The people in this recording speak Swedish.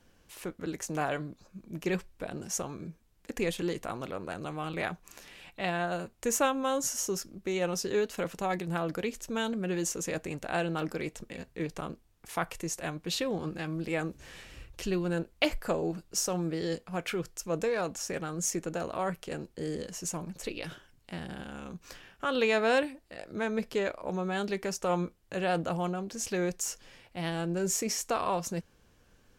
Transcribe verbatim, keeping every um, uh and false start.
för liksom den här gruppen som beter sig lite annorlunda än den vanliga. Eh, tillsammans så beger de sig ut för att få tag i den här algoritmen, men det visar sig att det inte är en algoritm utan faktiskt en person, nämligen klonen Echo som vi har trott var död sedan Citadel-arken i säsong tre. Eh, han lever, med mycket om och men lyckas de rädda honom till slut. Eh, den sista avsnittet